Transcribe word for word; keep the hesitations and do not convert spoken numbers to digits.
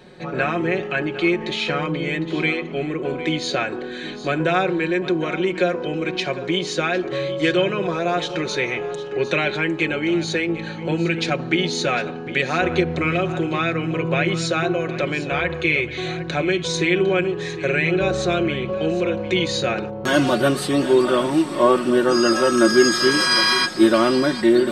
नाम है अनिकेत श्याम येनपुरे, उम्र उनतीस साल। मंदार मिलिंद वर्लीकर, उम्र छब्बीस साल। ये दोनों महाराष्ट्र से हैं। उत्तराखंड के नवीन सिंह, उम्र छब्बीस साल। बिहार के प्रणव कुमार, उम्र बाईस साल और तमिलनाडु के थमिज सेल्वन रेंगासामी, उम्र तीस साल। मैं मदन सिंह बोल रहा हूँ और मेरा लड़का नवीन सिंह ईरान में डेढ़